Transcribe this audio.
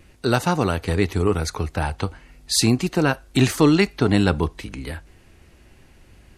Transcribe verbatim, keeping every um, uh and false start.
La favola che avete ora ascoltato si intitola Il folletto nella bottiglia.